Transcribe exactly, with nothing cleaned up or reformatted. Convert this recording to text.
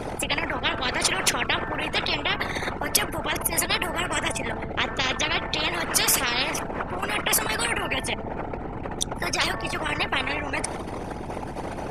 সেখানে ঢোকার কথা ছিল ছটা কুড়িতে, ট্রেনটা হচ্ছে ভোপাল স্টেশনে ঢোকার কথা ছিল, আর তার জায়গায় ট্রেন হচ্ছে সাড়ে পৌনে আটটার সময় করে ঢুকেছে। তো যাই হোক, কিছু কারণে ফাইনালি রুমে